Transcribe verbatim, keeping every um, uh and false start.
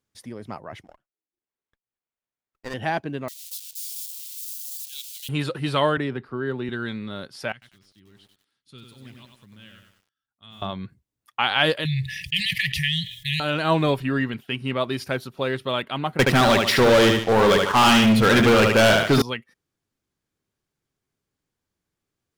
Steelers Mount Rushmore. And it happened in our. He's he's already the career leader in the sacks for the Steelers, so it's only up from there. Um, I, I and I'm not gonna count. I don't know if you were even thinking about these types of players, but like I'm not gonna count, count like Troy or like Hines or anybody like that because like